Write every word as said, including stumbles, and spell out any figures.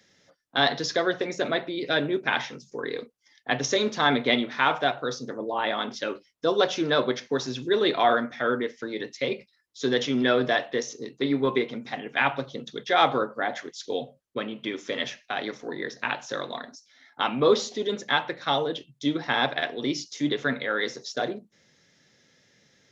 Uh, discover things that might be uh, new passions for you. At the same time, again, you have that person to rely on. So they'll let you know which courses really are imperative for you to take so that you know that this that you will be a competitive applicant to a job or a graduate school when you do finish uh, your four years at Sarah Lawrence. Uh, most students at the college do have at least two different areas of study.